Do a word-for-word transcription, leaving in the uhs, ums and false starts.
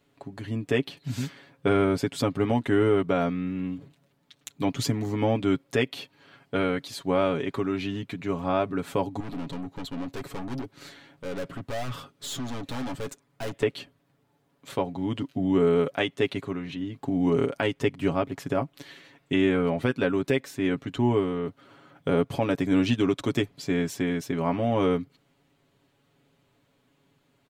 Green Tech. Mmh. Euh, c'est tout simplement que bah, dans tous ces mouvements de tech, euh, qui soient écologiques, durables, for good, on entend beaucoup en ce moment tech for good, euh, la plupart sous-entendent en fait high-tech for good ou euh, high-tech écologique ou euh, high-tech durable, et cetera. Et euh, en fait, la low-tech, c'est plutôt euh, euh, prendre la technologie de l'autre côté. C'est, c'est, c'est vraiment... Euh,